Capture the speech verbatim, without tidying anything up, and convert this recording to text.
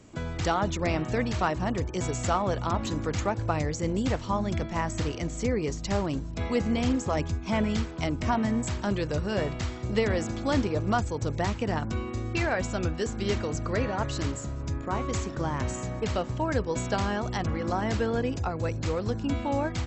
Dodge Ram thirty-five hundred is a solid option for truck buyers in need of hauling capacity and serious towing. With names like Hemi and Cummins under the hood, there is plenty of muscle to back it up. Here are some of this vehicle's great options: privacy glass. If affordable style and reliability are what you're looking for,